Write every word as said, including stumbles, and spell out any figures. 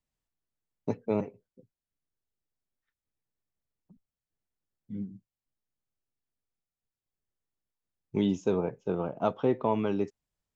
Ouais. Mm. Oui, c'est vrai, c'est vrai. Après, comme les